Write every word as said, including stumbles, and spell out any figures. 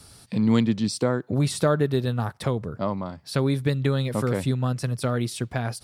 And when did you start? We started it in October. Oh, my. So we've been doing it for okay. a few months, and it's already surpassed